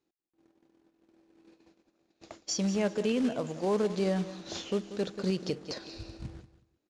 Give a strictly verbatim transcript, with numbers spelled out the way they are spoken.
семья грин в городе суперкрикет